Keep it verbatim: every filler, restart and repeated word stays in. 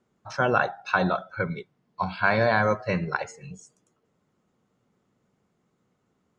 ultralight pilot permit or higher aeroplane license.